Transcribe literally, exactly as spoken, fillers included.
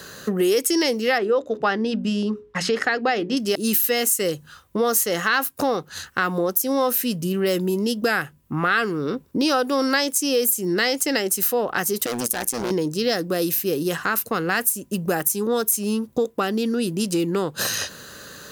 rèé tí Nàìjíríà yóò kópa níbi àṣekágbá ìdíje ìfẹsẹ̀wọnsẹ̀ AFCON àmọ́ tí wọ́n fìdí rẹmi nígbà márùn-ún. Ní ọdún nineteen eighty, nineteen ninety-four àti twenty thirteen ní Nàìjíríà gba ife ẹ̀yẹ AFCON láti ìgbà tí wọ́n ti ń kópa nínú ìdíje náà.